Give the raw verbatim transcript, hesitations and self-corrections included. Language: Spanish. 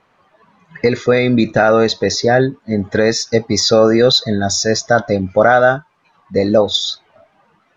Él fue invitado especial en tres episodios en la sexta temporada de Lost.